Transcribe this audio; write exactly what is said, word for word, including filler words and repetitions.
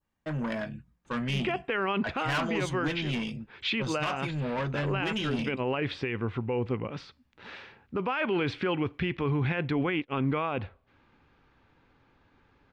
And when, for me, you got there on time, be a virtue. She laughed. More than that laughter has been a lifesaver for both of us. The Bible is filled with people who had to wait on God.